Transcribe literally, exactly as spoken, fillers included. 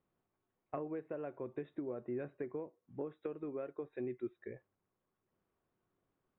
Hau bezalako testu bat idazteko bost ordu beharko zenituzke.